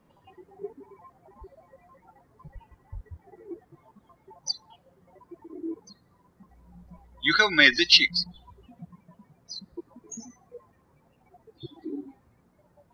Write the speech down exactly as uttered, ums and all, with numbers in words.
You have made the chicks.